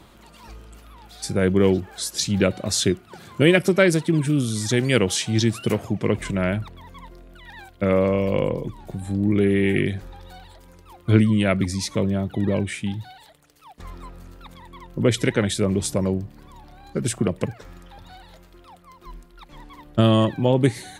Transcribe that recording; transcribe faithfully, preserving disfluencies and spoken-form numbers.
Se tady budou střídat asi. No jinak to tady zatím můžu zřejmě rozšířit trochu, proč ne? Uh, kvůli hlíně, abych získal nějakou další. To bude štreka, než se tam dostanou. To je trošku na prd. Uh, mohl bych